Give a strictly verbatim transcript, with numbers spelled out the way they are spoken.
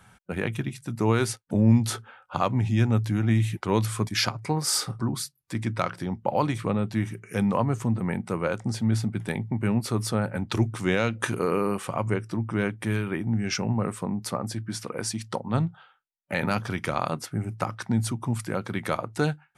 hergerichtet alles und haben hier natürlich gerade für die Shuttles plus die Gedaktik und baulich war natürlich enorme Fundamentarbeiten. Sie müssen bedenken, bei uns hat so ein Druckwerk, äh, Farbwerk, Druckwerke, reden wir schon mal von zwanzig bis dreißig Tonnen. Ein Aggregat, wie wir takten in Zukunft die Aggregate.